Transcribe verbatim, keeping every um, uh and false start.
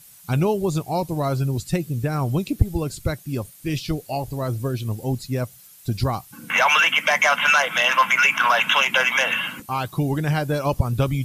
I know it wasn't authorized and it was taken down. When can people expect the official authorized version of O T F to drop? Yeah, I'm going to leak it back out tonight, man. It's going to be leaked in like twenty, thirty minutes. All right, cool. We're going to have that up on W